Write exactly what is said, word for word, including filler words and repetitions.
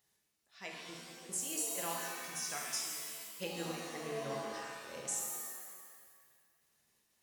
high frequencies, it also can start to pave the way for new neural pathways.